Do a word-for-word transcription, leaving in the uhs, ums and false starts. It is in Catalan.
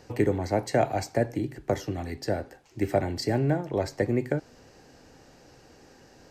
quiromassatge estètic personalitzat, diferenciant-ne les tècniques